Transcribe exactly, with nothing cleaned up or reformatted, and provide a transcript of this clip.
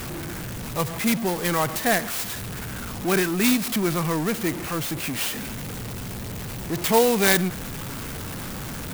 of people in our text, what it leads to is a horrific persecution. We're told that